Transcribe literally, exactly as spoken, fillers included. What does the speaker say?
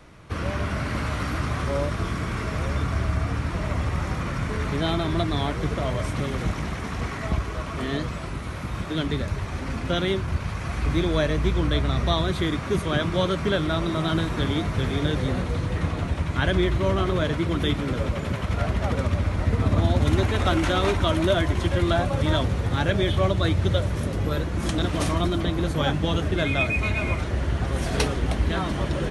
അപ്പോൾ ഇതാണ് നമ്മുടെ നാട്ടിലത്തെ അവസ്ഥകൾ. ഏഹ് ഇത് കണ്ടില്ല, ഇത്രയും ഇതിൽ വരതി കൊണ്ടുപോയിക്കണം. അപ്പോൾ അവൻ ശരിക്കും സ്വയംബോധത്തിലല്ല എന്നുള്ളതാണ് തെളി തെളിയുന്നത് ചെയ്യുന്നത്. അര മീറ്ററോളാണ് വരതി കൊണ്ടുപോയിട്ടുള്ളത്. അപ്പോൾ ഒന്നൊക്കെ കഞ്ചാവ് കള്ള് അടിച്ചിട്ടുള്ള ഇതിലാവും. അര മീറ്ററോളം ബൈക്ക് ഇങ്ങനെ കൊണ്ടുപോകണം എന്നുണ്ടെങ്കിൽ സ്വയംബോധത്തിലല്ല.